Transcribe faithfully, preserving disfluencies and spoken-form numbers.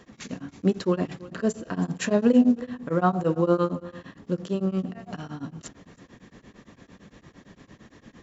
Yeah, me too leh, because uh, traveling around the world, looking uh,